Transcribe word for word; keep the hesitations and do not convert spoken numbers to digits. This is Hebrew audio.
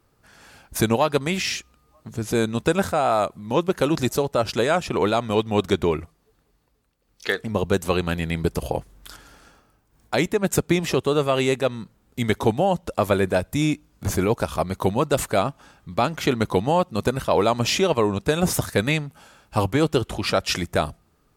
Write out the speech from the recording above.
זה נורא גמיש, וזה נותן לך מאוד בקלות ליצור את האשליה של עולם מאוד מאוד גדול. כן. עם הרבה דברים מעניינים בתוכו. הייתם מצפים שאותו דבר יהיה גם עם מקומות, אבל לדעתי זה לא ככה. מקומות דווקא, בנק של מקומות נותן לך עולם עשיר, אבל הוא נותן לשחקנים הרבה יותר תחושת שליטה.